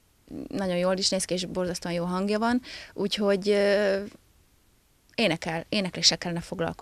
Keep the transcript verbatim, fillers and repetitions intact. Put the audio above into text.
nagyon jól is néz ki, és borzasztóan jó hangja van, úgyhogy énekel, énekléssel kellene foglalkozni.